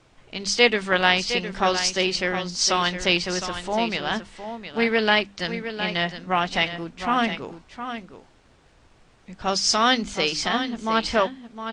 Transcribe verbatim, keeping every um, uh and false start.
Instead of relating Instead of cos relating theta and sine theta with a formula, formula, we relate them we relate in a right-angled right triangle. triangle. Because sine theta, theta might help